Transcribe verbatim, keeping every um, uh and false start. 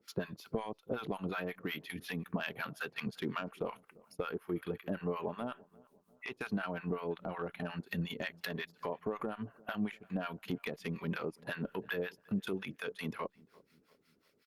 extended support as long as I agree to sync my account settings to Microsoft. So if we click enroll on that, it has now enrolled our account in the extended support program, and we should now keep getting Windows ten updates until the thirteenth of October.